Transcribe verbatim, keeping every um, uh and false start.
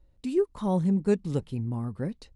Do you call him good-looking, Margaret?